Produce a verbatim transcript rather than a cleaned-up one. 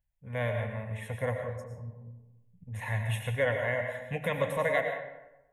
لا لا ما مش فاكرها خالص. مش فاكرها الحقيقة. ممكن بتفرج على